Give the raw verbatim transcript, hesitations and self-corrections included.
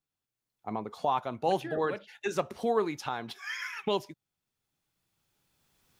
I'm on the clock on both your, boards. What? This is a poorly timed multi.